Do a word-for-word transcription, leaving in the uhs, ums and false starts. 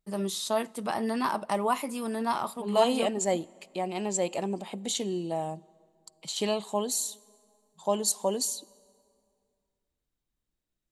ده مش شرط بقى ان انا ابقى لوحدي وان انا اخرج لوحدي والله انا واكل. زيك، يعني انا زيك، انا ما بحبش ال- الشلل خالص خالص خالص.